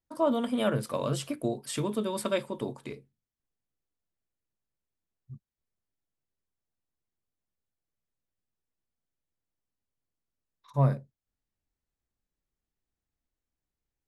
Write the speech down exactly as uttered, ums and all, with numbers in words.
阪はどの辺にあるんですか？私結構仕事で大阪行くこと多くて。はい。